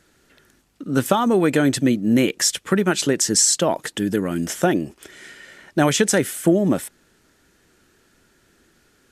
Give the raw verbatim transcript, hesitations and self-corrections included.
The farmer we're going to meet next pretty much lets his stock do their own thing. Now, I should say former